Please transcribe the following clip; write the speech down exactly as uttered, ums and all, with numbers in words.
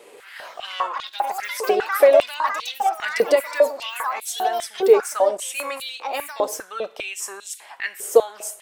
Stake Fellow is a detective par excellence who takes on seemingly impossible cases and solves